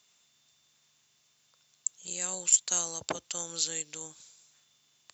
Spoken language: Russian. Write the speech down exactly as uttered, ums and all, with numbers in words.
я устала потом зайду